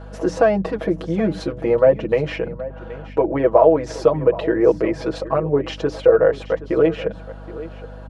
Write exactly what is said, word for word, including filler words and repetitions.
It's the scientific use of the imagination, but we have always some material basis on which to start our speculation.